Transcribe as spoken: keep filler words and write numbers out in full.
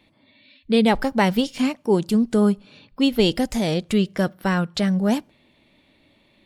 Để đọc các bài viết khác của chúng tôi, quý vị có thể truy cập vào trang web